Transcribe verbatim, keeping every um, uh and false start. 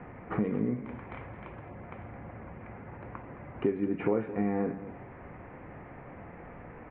cleaning. Gives you the choice, and